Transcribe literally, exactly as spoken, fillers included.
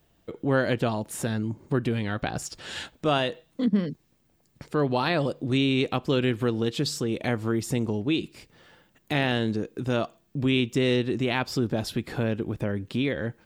we're adults and we're doing our best. But mm-hmm. for a while, we uploaded religiously every single week. And the we did the absolute best we could with our gear.